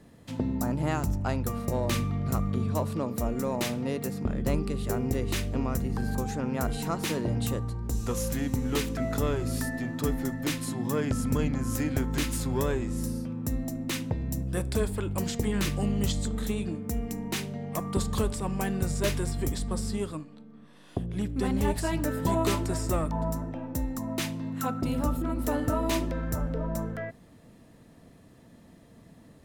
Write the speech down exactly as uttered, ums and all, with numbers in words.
Mein Herz eingefroren, hab die Hoffnung verloren. Jedes Mal denk ich an dich, immer dieses Social, ja ich hasse den Shit. Das Leben läuft im Kreis, dem Teufel wird zu heiß, meine Seele wird zu heiß. Der Teufel am Spielen, um mich zu kriegen. Hab das Kreuz an meine Seite, es wird nichts passieren. Lieb den Nächsten, wie Gott es sagt. Hab die Hoffnung verloren.